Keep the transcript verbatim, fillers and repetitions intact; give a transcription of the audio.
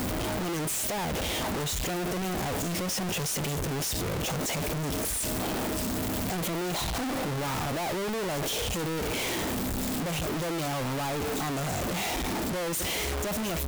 when instead we're strengthening our egocentricity through spiritual techniques. And for me, wow, that really like hit it the, the nail right on the head. There's definitely a